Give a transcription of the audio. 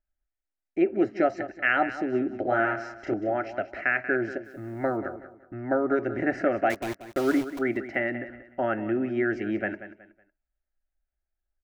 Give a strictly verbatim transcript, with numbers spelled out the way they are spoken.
It was just an absolute blast to watch the Packers murder, murder the Minnesota Vikings thirty-three to ten on New Year's Eve. And